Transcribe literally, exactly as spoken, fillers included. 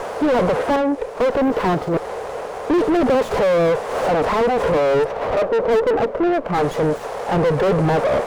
You have the frank, open countenance, neatly brushed hair, and a tidy clothes that represent a clear conscience and a good mother.